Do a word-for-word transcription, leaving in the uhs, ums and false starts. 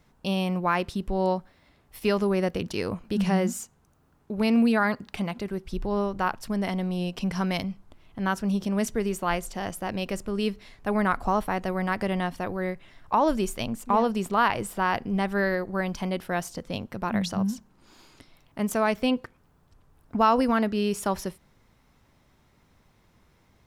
in why people feel the way that they do, because mm-hmm. when we aren't connected with people, that's when the enemy can come in, and that's when he can whisper these lies to us that make us believe that we're not qualified, that we're not good enough, that we're all of these things, yeah. all of these lies that never were intended for us to think about mm-hmm. ourselves. And so I think while we want to be self-sufficient,